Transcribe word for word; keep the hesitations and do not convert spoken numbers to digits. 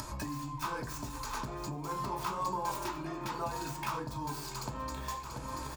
diesen Text. Momentaufnahme aus dem Leben eines Kaitos.